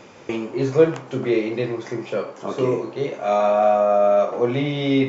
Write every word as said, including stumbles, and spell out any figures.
it's going to be an Indian Muslim shop so okay uh only